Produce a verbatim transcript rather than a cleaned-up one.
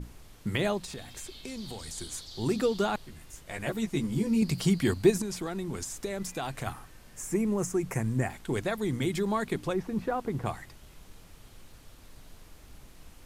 Mail checks, invoices, legal documents, and everything you need to keep your business running with Stamps dot com. Seamlessly connect with every major marketplace and shopping cart.